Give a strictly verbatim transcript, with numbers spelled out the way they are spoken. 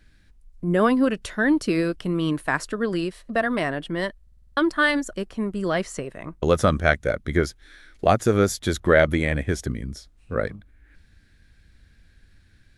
Knowing who to turn to can mean faster relief, better management. Sometimes it can be life-saving. Let's unpack that, because lots of us just grab the antihistamines, right?